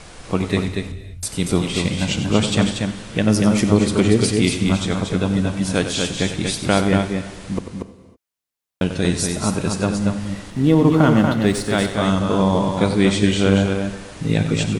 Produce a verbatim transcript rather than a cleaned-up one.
Politechnicki był dzisiaj naszym gościem. Ja nazywam się Borys Kozielski. Jeśli macie ochotę do mnie napisać w jakiejś sprawie, to jest adres domu. Nie uruchamiam tutaj Skype'a, bo okazuje się, że jakoś